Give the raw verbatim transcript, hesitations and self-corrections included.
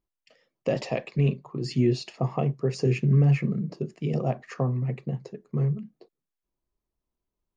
Their technique was used for high precision measurement of the electromagnetic moment.